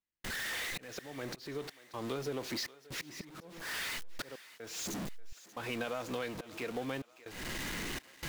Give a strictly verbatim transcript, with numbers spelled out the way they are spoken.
En ese momento sigo trabajando desde el oficio físico, pero pues, pues imaginarás, ¿no? En cualquier momento